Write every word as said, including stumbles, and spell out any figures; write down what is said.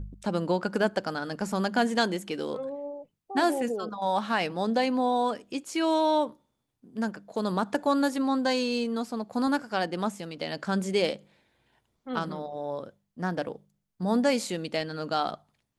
多分合格だったかな、なんかそんな感じなんですけど、ほうなんせそほうほの、はい、問題も一応、なんかこの全く同じ問題のそのこの中から出ますよみたいな感じで、う。うあんうん。の、なんだろう、問題集みたいなのが